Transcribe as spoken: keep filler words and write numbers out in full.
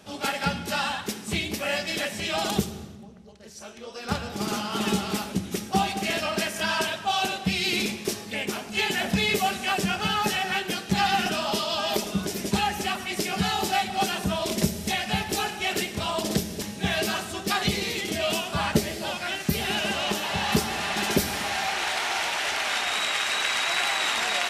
Tu garganta sin predilección, cuando te salió del alma. Hoy quiero rezar por ti, que mantienes vivo el carnaval el año entero. A ese aficionado del corazón que de cualquier rincón me da su cariño para que toque el cielo.